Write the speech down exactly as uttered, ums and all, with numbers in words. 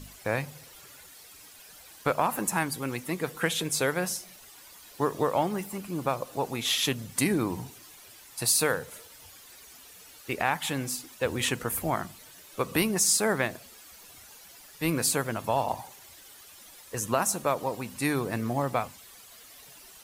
okay? But oftentimes when we think of Christian service, we're, we're only thinking about what we should do to serve, the actions that we should perform. But being a servant, being the servant of all, is less about what we do and more about